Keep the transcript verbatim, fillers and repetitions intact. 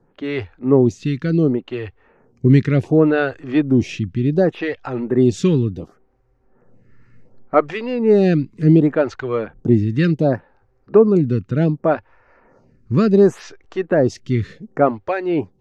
Новости экономики. У микрофона ведущий передачи Андрей Солодов. Обвинение американского президента Дональда Трампа в адрес китайских компаний